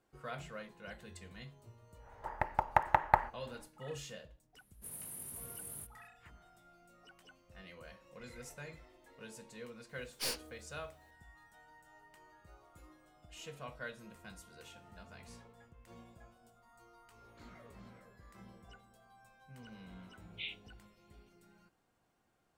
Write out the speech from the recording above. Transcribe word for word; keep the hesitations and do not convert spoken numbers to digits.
crush right directly to me. Oh, that's bullshit. Anyway, what is this thing? What does it do? When this card is flipped face up, shift all cards in defense position. No thanks. Hmm.